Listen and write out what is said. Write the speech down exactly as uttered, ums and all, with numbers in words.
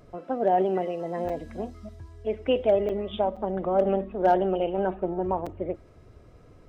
மாவட்டம் விராலிமலையில் தாங்க இருக்கிறேன். SK tailoring shop and garments விராலிமலையில் நான் சொந்தமாக வச்சுருக்கேன்.